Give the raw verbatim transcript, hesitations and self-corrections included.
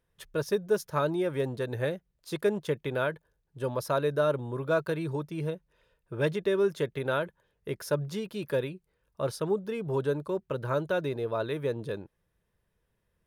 कुछ प्रसिद्ध स्थानीय व्यंजन हैं चिकन चेट्टिनाड, जो मसालेदार मुर्गा करी होती है, वेजिटेबल चेट्टिनाड, एक सब्जी की करी, और समुद्री भोजन को प्रधानता देने वाले व्यंजन।